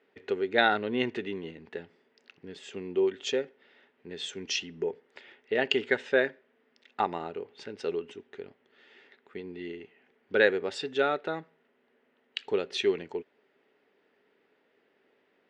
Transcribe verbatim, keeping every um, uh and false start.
vegano, niente di niente, nessun dolce, nessun cibo, e anche il caffè amaro, senza lo zucchero. Quindi breve passeggiata, colazione col